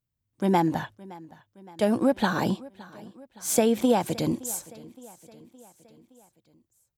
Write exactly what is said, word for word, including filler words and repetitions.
Remember, don't reply. Save the evidence.